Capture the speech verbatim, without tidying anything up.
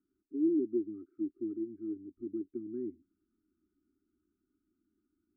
All LibriVox recordings are in the public domain.